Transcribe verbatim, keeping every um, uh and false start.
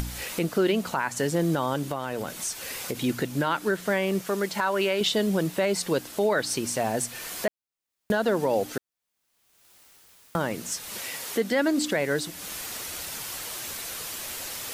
including classes in nonviolence. If you could not refrain from retaliation when faced with force, he says, that's another role for signs. The demonstrators